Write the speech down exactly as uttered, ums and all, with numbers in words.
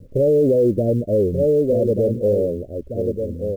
Throw away thine own, rather than all I told them.